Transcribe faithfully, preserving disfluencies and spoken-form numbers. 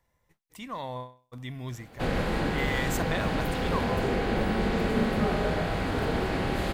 Un di musica e sapere un attimino